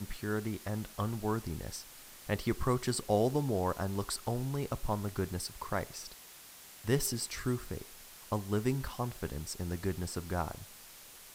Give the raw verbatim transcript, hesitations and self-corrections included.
impurity and unworthiness, and he approaches all the more and looks only upon the goodness of Christ. This is true faith, a living confidence in the goodness of God.